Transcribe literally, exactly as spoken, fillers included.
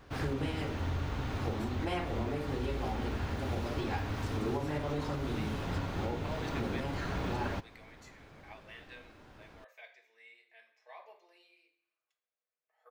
คือแม่ผมแม่ผมไม่เคยเรียกร้องเลยนะแต่ปกติอะผมรู้ว่าแม่ก็ไม่ค่อยมีอะไรครับเพราะเหมือนแม่ถามว่า